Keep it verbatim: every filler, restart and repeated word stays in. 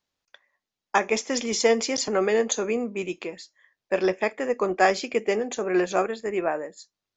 Aquestes llicències s'anomenen sovint víriques, per l'efecte de contagi que tenen sobre les obres derivades.